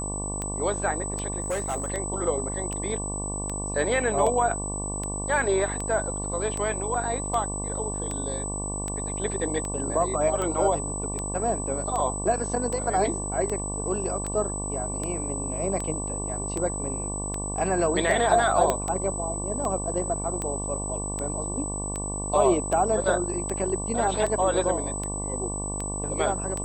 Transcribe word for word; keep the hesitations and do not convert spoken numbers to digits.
يوزع النت بشكل كويس على المكان كله لو المكان كبير. ثانيا ان اه هو يعني حتى اقتصاديه شويه، ان هو هيدفع كتير قوي في في تكلفه النت، في الباقه يعني يضطر ان هو النت وكده. تمام تمام. اه لا بس انا دايما عايز عايزك تقول لي اكتر يعني ايه من عينك انت، يعني سيبك من انا لو من عيني انا اه حاجه معينه وهبقى دايما حابب اوفرها لك، فاهم قصدي؟ طيب تعالى انت انت كلمتني عن حاجه في اه لازم النت يكون موجود. كلمتني عن حاجه في